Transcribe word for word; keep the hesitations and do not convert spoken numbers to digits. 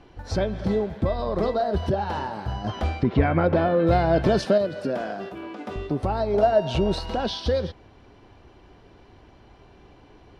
Senti un po' Roberta, ti chiama dalla trasferta, tu fai la giusta scelta.